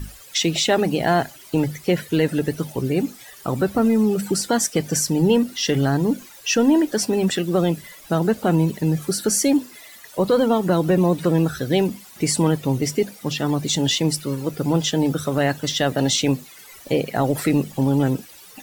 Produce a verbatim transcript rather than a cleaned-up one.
כשאישה מגיעה עם התקף לב לבית החולים, הרבה פעמים הוא מפוספס כי התסמינים שלנו שונים מתסמינים של גברים, והרבה פעמים הם מפוספסים. אותו דבר בהרבה מאוד דברים אחרים, תסמונת טרומביסטית, כמו שאמרתי שנשים מסתובבות המון שנים בחוויה קשה, ואנשים, הרופאים אומרים להם,